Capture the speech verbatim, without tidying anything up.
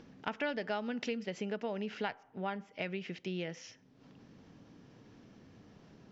After all, the government claims that Singapore only floods once every fifty years